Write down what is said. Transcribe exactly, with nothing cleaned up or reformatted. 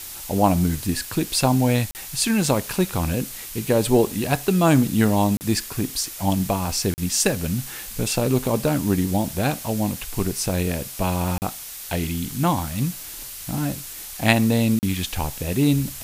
I want to move this clip somewhere. As soon as I click on it, it goes, well, at the moment you're on, this clip's on bar seventy-seven, but say, look, I don't really want that. I want it to put it, say, at bar eighty-nine, right? And then you just type that in